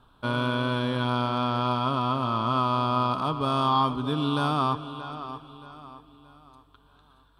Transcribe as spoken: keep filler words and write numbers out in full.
يا أبا عبد الله